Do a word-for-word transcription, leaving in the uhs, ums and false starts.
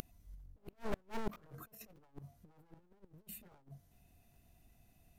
Il a la même que le précédent, dans un domaine différent.